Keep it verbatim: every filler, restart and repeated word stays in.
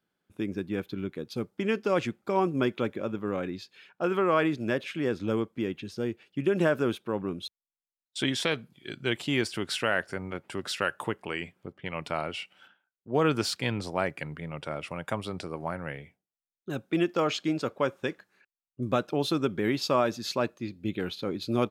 things that you have to look at. So Pinotage you can't make like other varieties. Other varieties naturally has lower pHs, so you don't have those problems. So you said the key is to extract and to extract quickly with Pinotage. What are the skins like in Pinotage when it comes into the winery? Uh, Pinotage skins are quite thick, but also the berry size is slightly bigger, so it's not